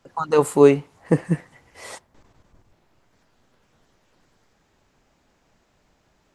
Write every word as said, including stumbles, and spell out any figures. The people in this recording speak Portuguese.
quando eu fui.